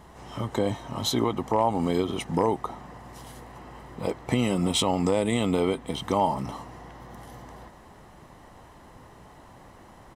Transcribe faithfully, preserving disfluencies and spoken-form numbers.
Okay, I see what the problem is. It's broke. That pin that's on that end of it is gone.